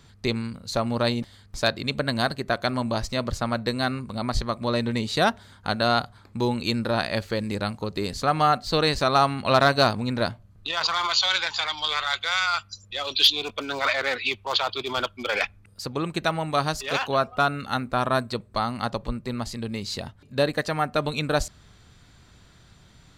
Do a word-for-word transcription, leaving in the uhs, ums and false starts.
tim Samurai. Saat ini pendengar, kita akan membahasnya bersama dengan pengamat sepak bola Indonesia, ada Bung Indra Effendi Rangkuti. Selamat sore, salam olahraga Bung Indra. Ya, selamat sore dan salam olahraga ya untuk seluruh pendengar R R I Pro satu dimanapun berada. Sebelum kita membahas ya. kekuatan antara Jepang ataupun timnas Indonesia, dari kacamata Bung Indra,